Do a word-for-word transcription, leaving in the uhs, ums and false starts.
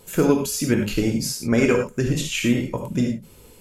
Philip Siebenkees made up the history of the